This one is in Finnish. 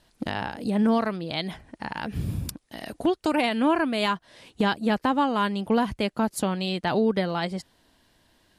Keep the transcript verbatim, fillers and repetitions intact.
ää, ja normien, ää, kulttuureja ja normeja ja, ja tavallaan niin kuin lähtee katsoa niitä uudenlaisista.